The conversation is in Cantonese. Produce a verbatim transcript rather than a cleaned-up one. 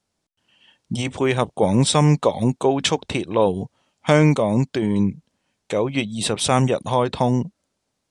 以配合廣深港高速鐵路香港段九月二十三日開通